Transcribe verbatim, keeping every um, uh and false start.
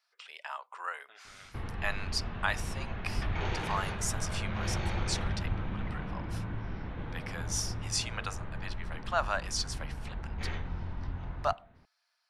outgrew. Mm-hmm. And I think Divine's sense of humour is something that Screwtape would approve of, because his humour doesn't appear to be very clever, it's just very flippant. But